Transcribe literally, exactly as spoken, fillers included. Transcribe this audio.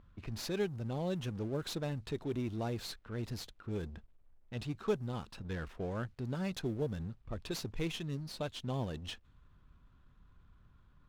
He considered the knowledge of the works of antiquity life's greatest good, and he could not, therefore, deny to woman participation in such knowledge.